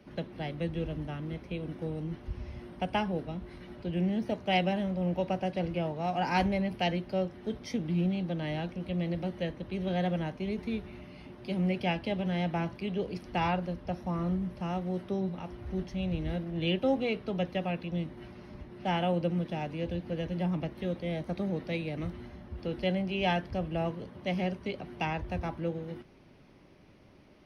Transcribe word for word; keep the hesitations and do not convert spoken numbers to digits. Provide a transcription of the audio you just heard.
Subscriber जो रमज़ान में थे उनको पता होगा, तो जो न्यू सब्सक्राइबर हैं तो उनको पता चल गया होगा। और आज मैंने इफ्तारी का कुछ भी नहीं बनाया, क्योंकि मैंने बस रेसिपीज़ वगैरह बनाती रही थी कि हमने क्या क्या बनाया। बाकी जो इफ्तार दस्तरखान था वो तो आप पूछे ही नहीं ना, लेट हो गए। एक तो बच्चा पार्टी में सारा उधम मचा दिया, तो इस वजह से जहाँ बच्चे होते हैं ऐसा तो होता ही है ना। तो चलें जी, आज का व्लॉग सहर से इफ्तार तक आप लोगों को